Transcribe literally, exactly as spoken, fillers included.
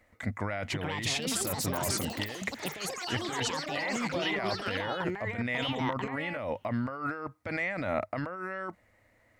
Congratulations, that's an awesome gig. If there's anybody out there, a banana murderino, a murder banana, a murder